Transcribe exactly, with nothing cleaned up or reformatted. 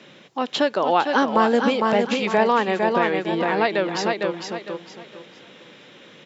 Orchard got what? Ah, Malamute pantry. Very long I never go back already. I like the risotto.